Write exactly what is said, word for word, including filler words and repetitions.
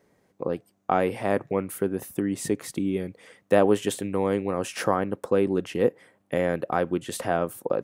Like, I had one for the three sixty, and that was just annoying when I was trying to play legit, and I would just have uh,